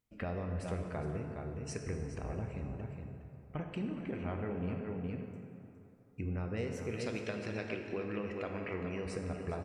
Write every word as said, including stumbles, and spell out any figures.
a nuestro alcalde, alcalde, se preguntaba la gente, la gente, ¿para qué nos querrá reunir, reunir? Y una vez que los habitantes de aquel pueblo estaban reunidos en la plaza,